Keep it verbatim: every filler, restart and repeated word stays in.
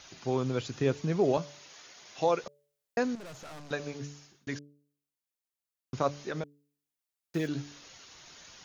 på universitetsnivå har ändrats anläggnings liksom, för att jag menar, till